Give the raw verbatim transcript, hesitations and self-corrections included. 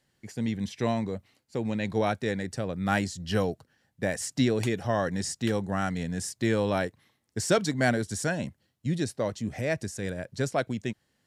makes them even stronger. So when they go out there and they tell a nice joke that still hit hard and it's still grimy and it's still like, the subject matter is the same. You just thought you had to say that, just like we think